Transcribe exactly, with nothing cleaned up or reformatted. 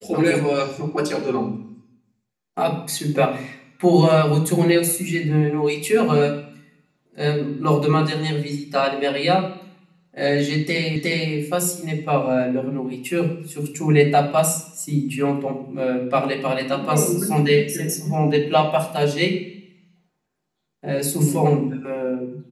problème euh, en matière de langue. Ah, super. Pour euh, retourner au sujet de nourriture, euh, euh, lors de ma dernière visite à Almeria, euh, j'étais, j'étais fasciné par euh, leur nourriture, surtout les tapas. Si tu entends euh, parler par les tapas, ce sont des, c'est souvent des plats partagés euh, sous forme de,